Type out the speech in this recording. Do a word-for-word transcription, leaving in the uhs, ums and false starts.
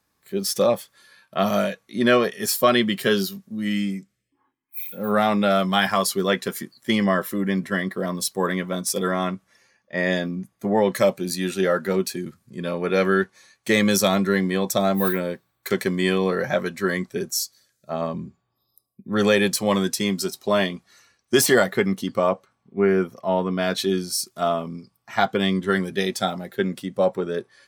Good stuff. Uh, you know, it's funny because we, around uh, my house, we like to f- theme our food and drink around the sporting events that are on. And the World Cup is usually our go-to. You know, whatever game is on during mealtime, we're going to cook a meal or have a drink that's um, related to one of the teams that's playing. This year, I couldn't keep up with all the matches um, happening during the daytime. I couldn't keep up with it.